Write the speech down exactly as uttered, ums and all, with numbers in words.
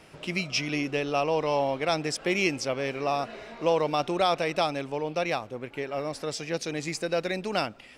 I vigili della loro grande esperienza, per la loro maturata età nel volontariato, perché la nostra associazione esiste da trentuno anni.